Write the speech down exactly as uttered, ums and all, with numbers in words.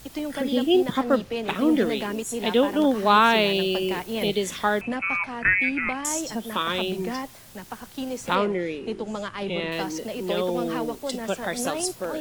Ito yung kanilang pinakangipin. Ito yung ginagamit nila I don't know why it is hard napakatibay at napakabigat, napakakinis rin itong mga ivory tusk na ito. Itong ang hawak ko nasa nine point